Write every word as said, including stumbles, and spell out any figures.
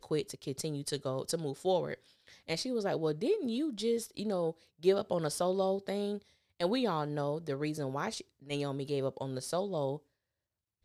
quit to continue to go to move forward. And she was like, well, didn't you just, you know, give up on a solo thing? And we all know the reason why she, Naomi gave up on the solo